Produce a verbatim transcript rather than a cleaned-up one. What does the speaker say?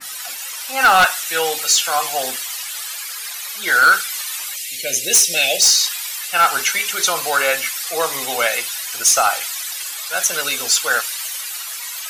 I cannot build the stronghold here because this mouse cannot retreat to its own board edge or move away to the side. That's an illegal square.